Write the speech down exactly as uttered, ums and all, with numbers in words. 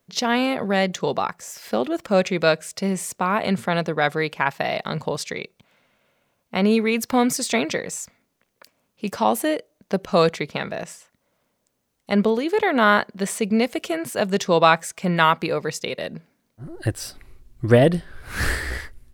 giant red toolbox filled with poetry books to his spot in front of the Reverie Cafe on Cole Street. And he reads poems to strangers. He calls it the Poetry Canvas. And believe it or not, the significance of the toolbox cannot be overstated. It's red.